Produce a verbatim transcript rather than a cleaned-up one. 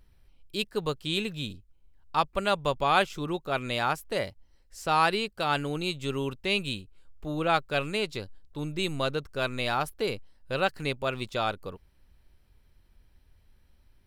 इक वकील गी अपना बपार शुरू करने आस्तै सारी कनूनी जरूरतें गी पूरा करने च तुं'दी मदद करने आस्तै रखने पर बिचार करो।